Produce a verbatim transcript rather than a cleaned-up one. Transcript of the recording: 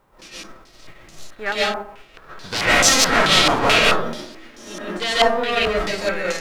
Yep. Definitely get the